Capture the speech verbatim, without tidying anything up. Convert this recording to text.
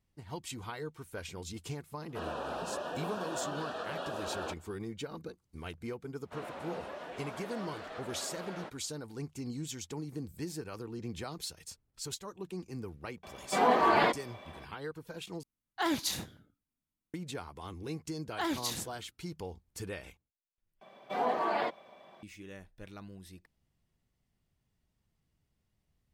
It helps you hire professionals you can't find anywhere else, even those who aren't actively searching for a new job but might be open to the perfect role. In a given month, over seventy percent of LinkedIn users don't even visit other leading job sites. So start looking in the right place. LinkedIn, you can hire professionals. Free job on linkedin.com slash people today. Difficile per la musica.